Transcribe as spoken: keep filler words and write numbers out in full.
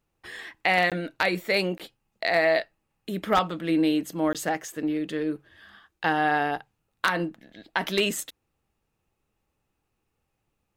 Um, I think uh, he probably needs more sex than you do. Uh, and at least